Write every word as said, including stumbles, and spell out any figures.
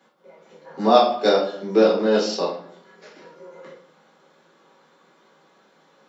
марка бернеса.